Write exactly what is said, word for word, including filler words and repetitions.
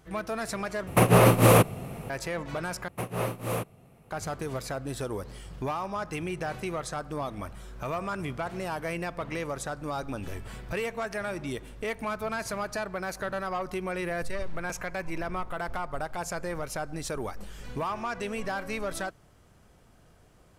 મહત્વના સમાચાર છે. બનાસકાંઠા સાથે વરસાદની શરૂઆત. વાવમાં ધીમી ધારથી વરસાદનું આગમન. હવામાન વિભાગની આગાહીના પગલે વરસાદનું આગમન થયું. ફરી એકવાર જણાવી દઈએ, એક મહત્વના સમાચાર બનાસકાંઠાના વાવથી મળી રહ્યા છે. બનાસકાંઠા જિલ્લામાં કડાકા ભડાકા સાથે વરસાદની શરૂઆત. વાવમાં ધીમી ધારથી વરસાદ